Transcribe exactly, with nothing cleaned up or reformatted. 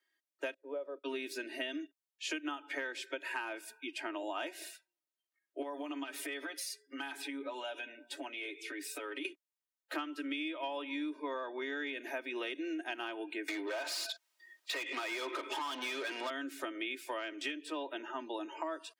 that whoever believes in him should not perish but have eternal life. Or one of my favorites, Matthew eleven, twenty-eight through thirty. Come to me, all you who are weary and heavy laden, and I will give you rest. Take my yoke upon you and learn from me, for I am gentle and humble in heart,